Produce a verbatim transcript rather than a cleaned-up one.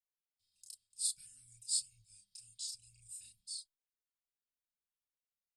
Sparrow and the songbird danced along the fence.